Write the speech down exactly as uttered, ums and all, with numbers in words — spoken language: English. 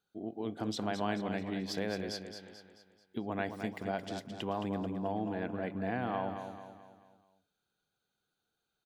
what comes to my mind when I hear you say that is, when I think about just dwelling in the moment right now,